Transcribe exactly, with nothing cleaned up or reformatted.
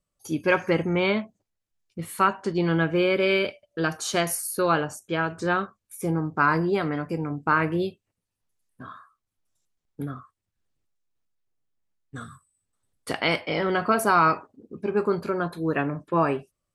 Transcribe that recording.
Sì, però per me il fatto di non avere l'accesso alla spiaggia se non paghi, a meno che non paghi, no, no, no. Cioè, è, è una cosa proprio contro natura, non puoi.